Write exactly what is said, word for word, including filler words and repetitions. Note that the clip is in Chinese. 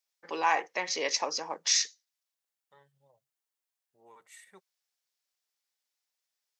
不辣，但是也超级好吃。嗯，我去